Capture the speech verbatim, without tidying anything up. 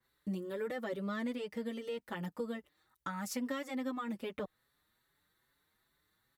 നിങ്ങളുടെ വരുമാനരേഖകളിലെ കണക്കുകൾ ആശങ്കാജനകമാണ് കേട്ടോ.